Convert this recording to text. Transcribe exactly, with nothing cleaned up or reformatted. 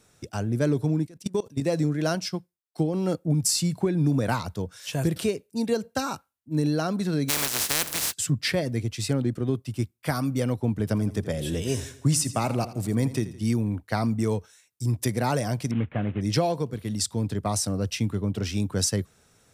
a livello comunicativo l'idea di un rilancio con un sequel numerato, certo. Perché in realtà nell'ambito dei game as a service succede che ci siano dei prodotti che cambiano completamente pelle. Sì. Qui si parla ovviamente di un cambio integrale anche di meccaniche di gioco, perché gli scontri passano da cinque contro cinque a sei